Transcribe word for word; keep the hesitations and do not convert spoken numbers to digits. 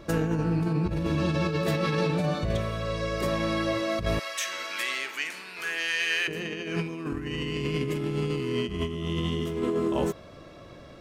live in memory of